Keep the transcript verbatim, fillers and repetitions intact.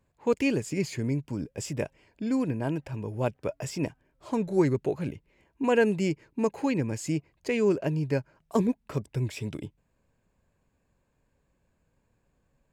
Hotel ꯑꯁꯤꯒꯤ swimming pool ꯑꯁꯤꯗ ꯂꯨꯅ-ꯅꯥꯟꯅ ꯊꯝꯕ ꯋꯥꯠꯄ ꯑꯁꯤꯅ ꯍꯪꯒꯣꯏꯕ ꯄꯣꯛꯍꯜꯂꯤ, ꯃꯔꯝꯗꯤ ꯃꯈꯣꯏꯅ ꯃꯁꯤ ꯆꯌꯣꯜ ꯑꯅꯤꯗ ꯑꯃꯨꯛꯈꯛꯇꯪ ꯁꯦꯡꯗꯣꯛꯏ꯫